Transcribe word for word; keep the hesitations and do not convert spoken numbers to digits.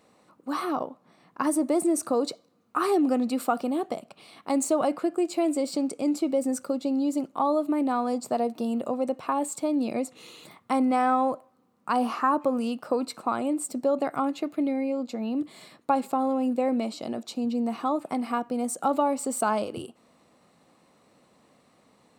wow, as a business coach, I am going to do fucking epic. And so I quickly transitioned into business coaching using all of my knowledge that I've gained over the past ten years. And now I happily coach clients to build their entrepreneurial dream by following their mission of changing the health and happiness of our society.